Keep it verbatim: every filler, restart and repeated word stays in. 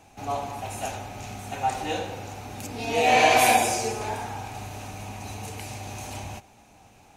Not accept. Am I clear? Yes.